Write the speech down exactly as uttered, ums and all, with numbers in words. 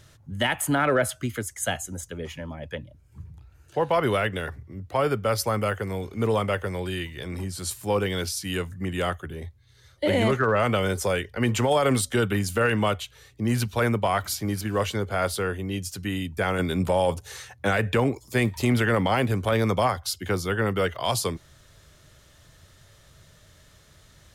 That's not a recipe for success in this division, in my opinion. Poor Bobby Wagner, probably the best linebacker in the middle linebacker in the league, and he's just floating in a sea of mediocrity. Like, you look around him, and it's like, I mean, Jamal Adams is good, but he's very much, he needs to play in the box. He needs to be rushing the passer. He needs to be down and involved. And I don't think teams are going to mind him playing in the box because they're going to be like, awesome.